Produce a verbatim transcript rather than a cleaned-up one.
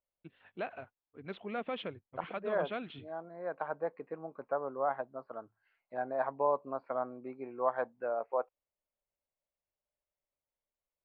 لا، الناس كلها فشلت، مفيش حد ما تحديات، فشلش. يعني هي تحديات كتير ممكن تقابل الواحد مثلا. يعني إحباط مثلا بيجي للواحد آه، في وقت